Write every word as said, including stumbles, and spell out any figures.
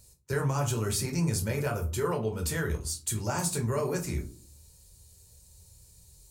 Their modular seating is made out of durable materials to last and grow with you.